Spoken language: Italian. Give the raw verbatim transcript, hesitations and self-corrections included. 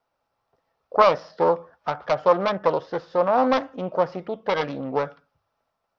Questo ha casualmente lo stesso nome in quasi tutte le lingue.